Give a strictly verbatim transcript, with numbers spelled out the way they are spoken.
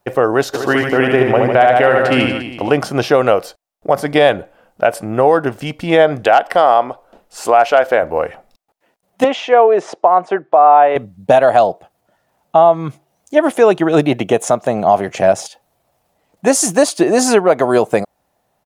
for a risk-free thirty-day money-back guarantee. The link's in the show notes. Once again, that's nordvpn.com slash ifanboy. This show is sponsored by BetterHelp. Um, you ever feel like you really need to get something off your chest? This is this this is a, like a real thing.